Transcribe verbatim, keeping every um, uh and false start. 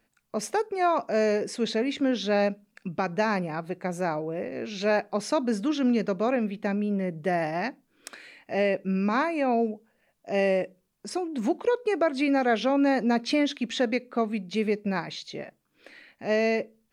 Ostatnio y, słyszeliśmy, że badania wykazały, że osoby z dużym niedoborem witaminy D y, mają, y, są dwukrotnie bardziej narażone na ciężki przebieg COVID dziewiętnaście. Y,